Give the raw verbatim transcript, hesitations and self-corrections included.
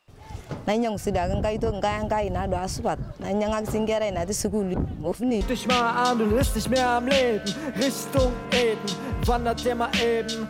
Nanyang sidagan kai to ngai ngai na do aspat. Nanyang ak singere na di Schule. Ofni. Ich mal an, du lässt dich mehr am Leben. Richtung Eden wandert der mal eben.